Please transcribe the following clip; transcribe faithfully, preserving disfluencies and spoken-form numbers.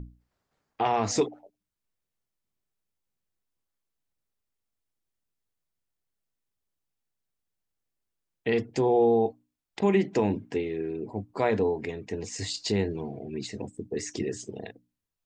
ああ、そう。えっと、トリトンっていう北海道限定の寿司チェーンのお店がすごい好きですね。